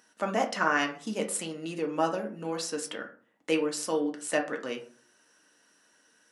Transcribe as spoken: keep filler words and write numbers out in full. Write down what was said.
From that time, he had seen neither mother nor sister. They were sold separately.